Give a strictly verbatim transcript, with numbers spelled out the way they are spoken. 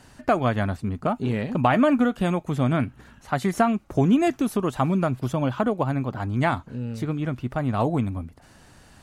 했다고 하지 않았습니까? 예. 그러니까 말만 그렇게 해놓고서는 사실상 본인의 뜻으로 자문단 구성을 하려고 하는 것 아니냐. 음. 지금 이런 비판이 나오고 있는 겁니다.